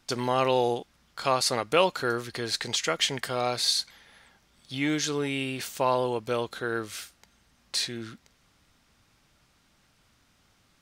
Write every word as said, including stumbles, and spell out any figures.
to model costs on a bell curve because construction costs usually follow a bell curve to